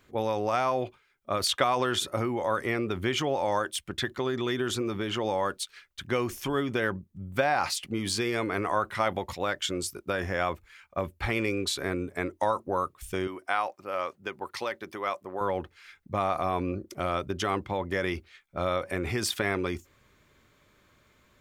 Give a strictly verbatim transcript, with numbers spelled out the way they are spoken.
will allow uh, scholars who are in the visual arts, particularly leaders in the visual arts, to go through their vast museum and archival collections that they have of paintings and, and artwork throughout uh, that were collected throughout the world by um, uh, the John Paul Getty uh, and his family.